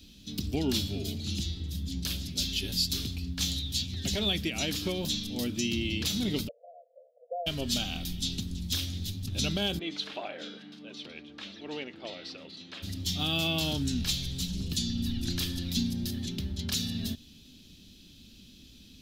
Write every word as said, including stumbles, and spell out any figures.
Vulnerable. Majestic. I kind of like the Iveco or the... I'm going to go... I'm a man. And a man needs fire. That's right. What are we going to call ourselves? Um...